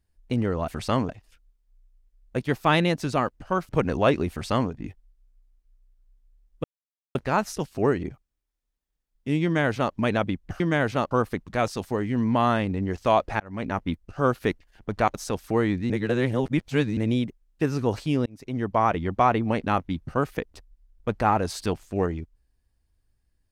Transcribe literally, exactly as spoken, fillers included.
in your life for some of you. Like your finances aren't perfect, putting it lightly for some of you. But, but God's still for you. You know, your marriage not, might not be, your marriage not perfect, but God's still for you. Your mind and your thought pattern might not be perfect, but God's still for you. They need physical healings in your body. Your body might not be perfect, but God is still for you.